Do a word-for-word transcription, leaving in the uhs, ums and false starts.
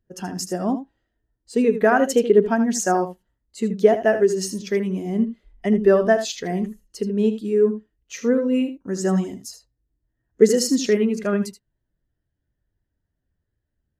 the time still. So you've got to take it upon yourself to get that resistance training in and build that strength to make you truly resilient. Resistance training is going to